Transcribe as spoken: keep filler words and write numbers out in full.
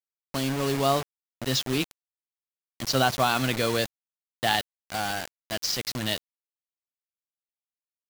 playing really well this week. And so that's why I'm going to go with that uh, that six-minute